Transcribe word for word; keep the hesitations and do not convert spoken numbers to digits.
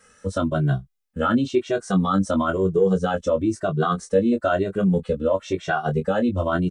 संपन्न। रानी शिक्षक सम्मान समारोह दो हज़ार चौबीस का ब्लॉक स्तरीय कार्यक्रम मुख्य ब्लॉक शिक्षा अधिकारी भवानी